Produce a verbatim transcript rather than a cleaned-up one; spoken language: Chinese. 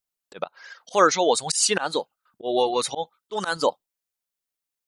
对吧？或者说我从西南走，我我我从东南走，